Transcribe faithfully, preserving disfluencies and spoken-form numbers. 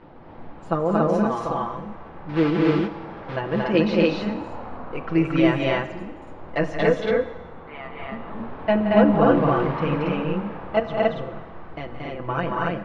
Solomon's Song, Ruth, Lamentations, Ecclesiastes, Esther, and one volume containing Ezra and Nehemiah.